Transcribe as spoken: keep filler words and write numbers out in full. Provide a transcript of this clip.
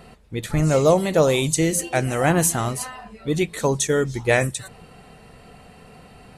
Between the Low Middle Ages and the Renaissance, viticulture began to flourish.